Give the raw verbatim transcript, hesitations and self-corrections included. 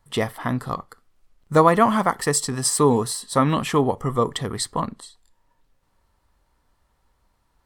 Jeff Hancock. Though I don't have access to the source, so I'm not sure what provoked her response.